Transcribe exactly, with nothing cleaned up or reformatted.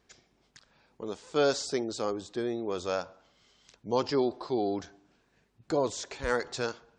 one of the first things I was doing was a module called God's Character